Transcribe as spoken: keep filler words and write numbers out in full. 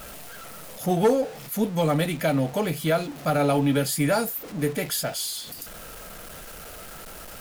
Jugó fútbol americano colegial para la Universidad de Texas.